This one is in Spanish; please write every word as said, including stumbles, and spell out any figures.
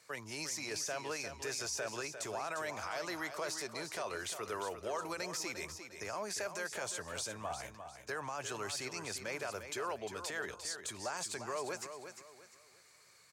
Bring easy assembly and disassembly to honoring highly requested new colors for their award-winning seating. They always have their customers in mind. Their modular seating is made out of durable materials to last and grow with you.